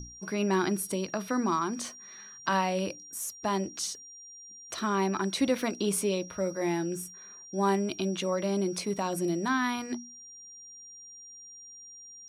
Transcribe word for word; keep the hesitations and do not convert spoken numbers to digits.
Green Mountain State of Vermont. I spent time on two different E C A programs, one in Jordan in two thousand nine.